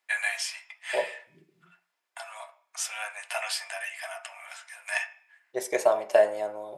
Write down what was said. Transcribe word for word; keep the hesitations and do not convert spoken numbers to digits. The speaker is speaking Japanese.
れないし、あのそれはね楽しんだらいいかなと思いますけどね。ゆうすけさんみたいにあの